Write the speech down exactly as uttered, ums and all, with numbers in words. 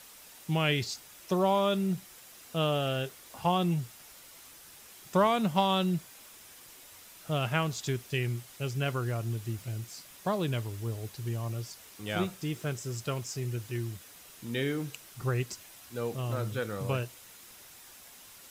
my Thrawn, uh, Han, Thrawn, Han, uh, Houndstooth team has never gotten a defense. Probably never will, to be honest. Yeah. Fleet defenses don't seem to do new great. No, nope, um, not generally. But